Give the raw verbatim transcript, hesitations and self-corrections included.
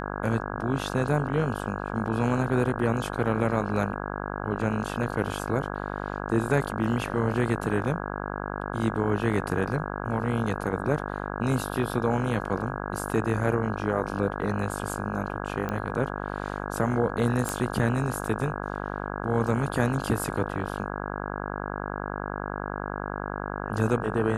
Evet, bu iş neden biliyor musun? Şimdi bu zamana kadar hep yanlış kararlar aldılar. Hocanın içine karıştılar. Dediler ki bilmiş bir hoca getirelim. İyi bir hoca getirelim. Mourinho'yu getirdiler. Ne istiyorsa da onu yapalım. İstediği her oyuncuyu aldılar. En-Nesyri'sinden tut şeyine kadar. Sen bu En-Nesyri'yi kendin istedin. Bu adamı kendin kesik atıyorsun. Ya da